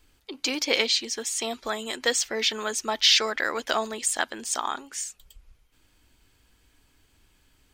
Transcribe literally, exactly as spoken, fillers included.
Due to issues with sampling, this version was much shorter with only seven songs.